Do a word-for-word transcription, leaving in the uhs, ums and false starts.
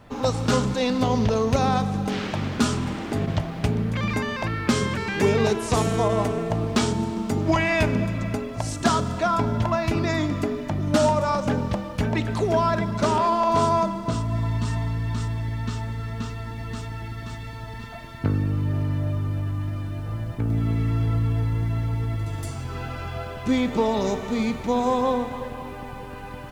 Was floating on the raft. Will it suffer? Wind, stop complaining. Waters, be quiet and calm. People, oh people.